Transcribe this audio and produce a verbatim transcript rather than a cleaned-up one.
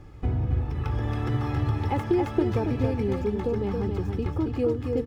S P S Punjabi ਦੇ news ਤੋਂ ਮੈਂ ਹਾਂ ਜਸਪੀਤ ਕੌਰ ਗਿੱਲ।